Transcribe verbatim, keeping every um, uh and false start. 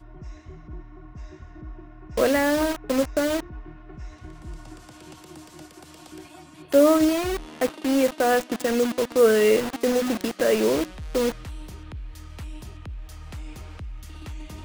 Hola, ¿cómo estás? ¿Todo bien? Aquí estaba escuchando un poco de, de musiquita y vos, ¿cómo